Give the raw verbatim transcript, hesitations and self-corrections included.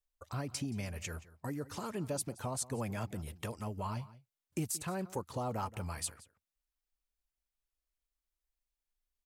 I T manager, are your cloud investment costs going up and you don't know why? It's time for Cloud Optimizer.